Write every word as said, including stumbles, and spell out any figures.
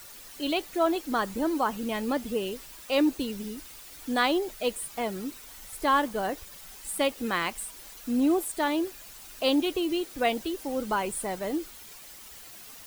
electronic माध्यम वाहिन्यांमध्ये M T V, nine x M, स्टारगट, set max, news time, N D T V twenty four by seven,